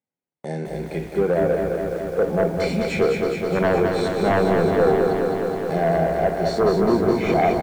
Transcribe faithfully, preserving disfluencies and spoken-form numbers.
and, and get good at it. But my teacher, when I was nine years old, uh, at the Silver Movie shop,